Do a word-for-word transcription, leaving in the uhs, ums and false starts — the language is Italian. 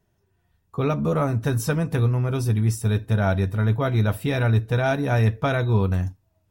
Collaborò intensamente con numerose riviste letterarie, tra le quali La Fiera Letteraria e Paragone.